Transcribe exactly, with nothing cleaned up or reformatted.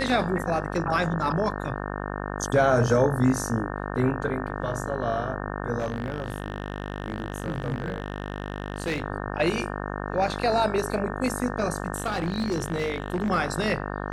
Você já ouviu falar daquele bairro da Moca? Já, já ouvi, sim. Tem um trem que passa lá pela linha azul, vindo de Santo André. Sei. Aí, eu acho que é lá mesmo, que é muito conhecido pelas pizzarias, né, e tudo mais, né?